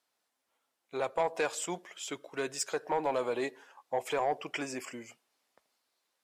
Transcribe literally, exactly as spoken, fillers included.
La Panthère souple se coula discrètement dans la vallée, en flairant toutes les effluves.